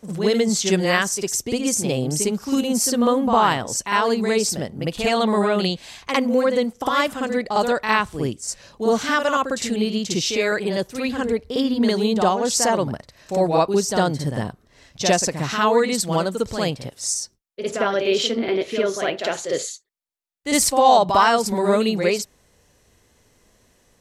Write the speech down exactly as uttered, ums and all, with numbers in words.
women's gymnastics' biggest names, including Simone Biles, Aly Raisman, Michaela Maroney, and more than five hundred other athletes, will have an opportunity to share in a three hundred eighty million dollars settlement for what was done to them. Jessica Howard is one of the plaintiffs. It's validation, and it feels like justice. This fall, Biles, Maroney, Raisman,